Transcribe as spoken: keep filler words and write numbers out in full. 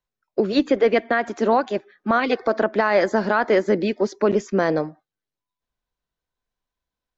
У віці дев'ятнадцяти років Малік потрапляє за грати за бійку з полісменом.